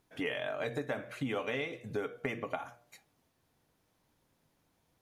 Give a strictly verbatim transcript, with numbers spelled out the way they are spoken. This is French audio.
Pierre était un prieuré de Pébrac.